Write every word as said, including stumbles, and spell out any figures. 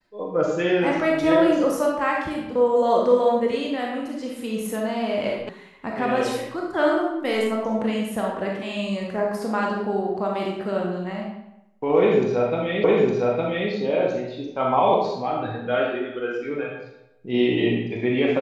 Pô, É vocês, porque o, o gente, sotaque do, lo- do londrino é muito difícil, né? Acaba é, dificultando mesmo a compreensão para quem está acostumado com, com o americano, né? pois, exatamente, pois, exatamente, é, a gente está mal acostumado, na realidade, aí no Brasil, né? E deveria